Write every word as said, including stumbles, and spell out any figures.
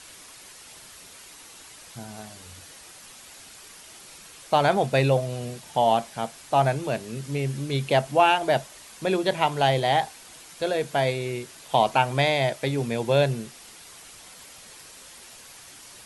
ใช่ตอนนั้นผมไปลงคอร์สครับตอนนั้นเหมือนมีมีแก็ปว่างแบบไม่รู้จะทำอะไรแล้ว ก็เลยไปขอตังค์แม่ไปอยู่เมลเบิร์น